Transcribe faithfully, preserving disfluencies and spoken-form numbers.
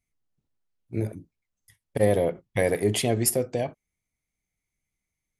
N- Pera, pera, eu tinha visto até a